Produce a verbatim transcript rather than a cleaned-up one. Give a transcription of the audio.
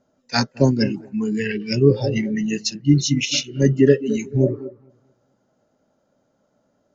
utatangaje ku mugaragaro, hari ibimenyetso byinshi bishimangira iyi nkuru.